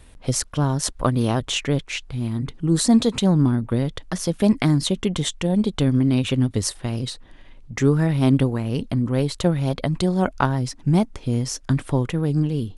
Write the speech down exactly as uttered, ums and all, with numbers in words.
His clasp on the outstretched hand loosened until Margaret, as if in answer to the stern determination of his face, drew her hand away and raised her head until her eyes met his unfalteringly.